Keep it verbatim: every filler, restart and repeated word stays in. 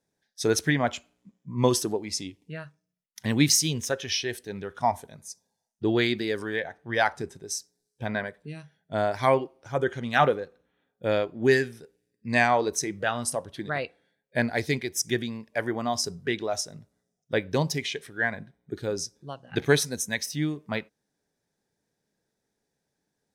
So that's pretty much most of what we see. Yeah. And we've seen such a shift in their confidence, the way they have rea- reacted to this pandemic, yeah. uh, how how they're coming out of it uh, with now, let's say, balanced opportunity. Right. And I think it's giving everyone else a big lesson. Like, don't take shit for granted, because Love that. The person that's next to you might